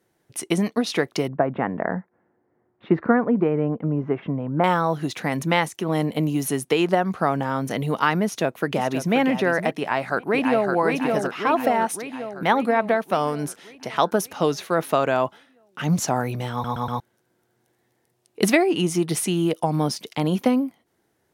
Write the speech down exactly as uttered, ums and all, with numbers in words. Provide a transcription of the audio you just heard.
isn't restricted by gender. She's currently dating a musician named Mal, who's transmasculine and uses they-them pronouns, and who I mistook for Gabby's mistook manager for Gabby's at the iHeartRadio Awards Radio, because of how Radio, fast Radio, Mal grabbed our phones to help us pose for a photo. I'm sorry, Mal. It's very easy to see almost anything